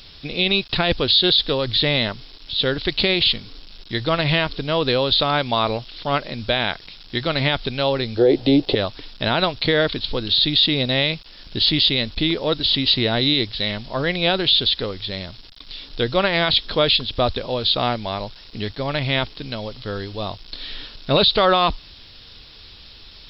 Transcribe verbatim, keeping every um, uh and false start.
in any type of Cisco exam, certification, you're going to have to know the O S I model front and back. You're going to have to know it in great detail. And I don't care if it's for the C C N A, the C C N P, or the C C I E exam, or any other Cisco exam. They're going to ask questions about the O S I model, and you're going to have to know it very well. Now let's start off